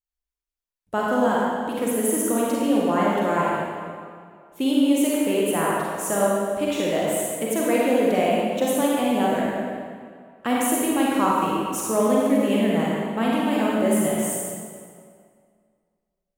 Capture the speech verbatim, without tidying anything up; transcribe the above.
Buckle up, because this is going to be a wild ride. Theme music fades out, so picture this, it's a regular day, just like any other. I'm sipping my coffee, scrolling through the internet, minding my own business.